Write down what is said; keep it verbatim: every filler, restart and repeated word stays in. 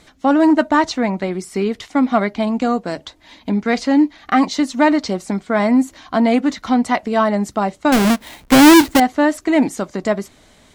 following the battering they received from Hurricane Gilbert. In Britain, anxious relatives and friends, unable to contact the islands by phone, gained their first glimpse of the devastation.